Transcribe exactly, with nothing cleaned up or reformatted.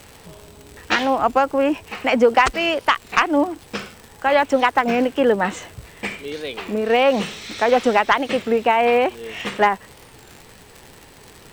Anu apa kuwi nek jongkati tak anu kaya jongkatan ngene iki lho Mas. Miring. Miring. Kaya jongkatan iki beli kae. Lah